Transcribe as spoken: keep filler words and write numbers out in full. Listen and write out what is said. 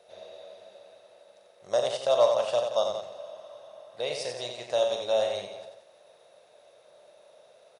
من اشترط شرطا ليس في كتاب الله